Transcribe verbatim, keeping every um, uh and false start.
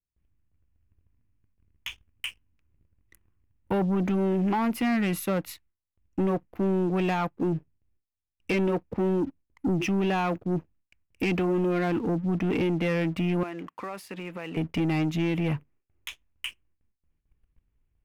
Obudun Mountain Resort nokkungulaku e nokkun julagu e dow noral Obudu e nder diwan Cross River leddi Nigeria.